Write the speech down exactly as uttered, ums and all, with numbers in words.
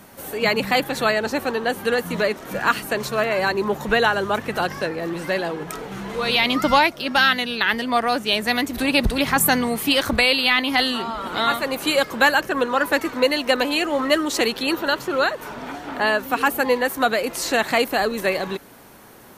يعني خايفة شوية. أنا شايفة أن الناس دلوقتي بقت أحسن شوية، يعني مقبلة على الماركت أكتر، يعني مش زي الأول. ويعني انطباعك ايه بقى عن عن المره دي؟ يعني زي ما انت بتقولي كده، بتقولي حاسه انه في اقبال، يعني هل آه. حاسه ان في اقبال اكتر من المره اللي فاتت من الجماهير ومن المشاركين في نفس الوقت، آه فحاسه ان الناس ما بقتش خايفه قوي زي قبل.